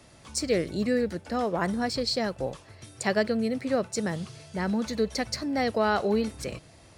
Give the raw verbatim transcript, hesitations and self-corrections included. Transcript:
칠일 일요일부터 완화 실시하고 자가격리는 필요 없지만 남호주 도착 첫날과 오일째